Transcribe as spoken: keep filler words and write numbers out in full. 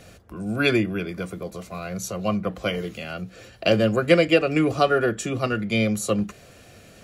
really, really difficult to find, so I wanted to play it again. And then we're going to get a new one hundred or two hundred games some